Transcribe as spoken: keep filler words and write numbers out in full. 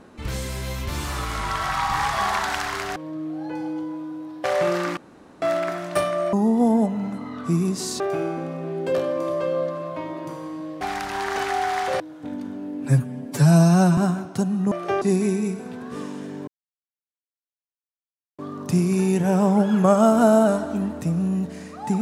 Nagtatanong di raw maintindihan.